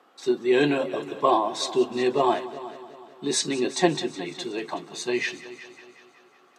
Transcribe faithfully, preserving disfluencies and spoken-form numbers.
that the owner of the bar stood nearby, listening attentively to their conversation.